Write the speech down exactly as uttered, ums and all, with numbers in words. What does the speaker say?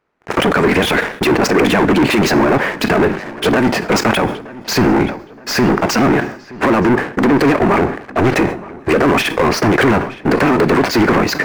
W początkowych wierszach dziewiętnastego rozdziału drugiej księgi Samuela czytamy, że Dawid rozpaczał: synu mój, synu Absalomie, wolałbym, gdybym to ja umarł, a nie ty. Wiadomość o stanie króla dotarła do dowódcy jego wojsk.